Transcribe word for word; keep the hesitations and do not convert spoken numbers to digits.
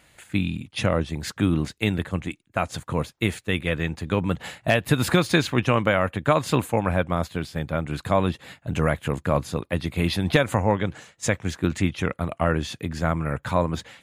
fee charging schools in the country. That's, of course, if they get into government. Uh, to discuss this, we're joined by Arthur Godsill, former headmaster of St Andrews College and director of Godsill Education, Jennifer Horgan, secondary school teacher and Irish Examiner columnist.